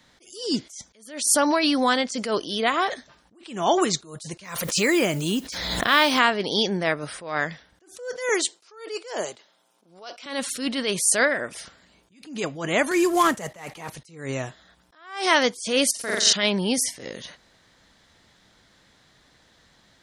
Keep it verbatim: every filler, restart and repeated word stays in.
Eat. Is there somewhere you wanted to go eat at? We can always go to the cafeteria and eat. I haven't eaten there before. The food there is pretty good. What kind of food do they serve? You can get whatever you want at that cafeteria. I have a taste for Chinese food.